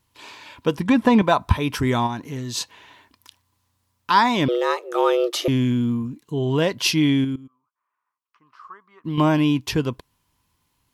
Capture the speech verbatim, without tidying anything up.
But the good thing about Patreon is I am not going to let you contribute money to the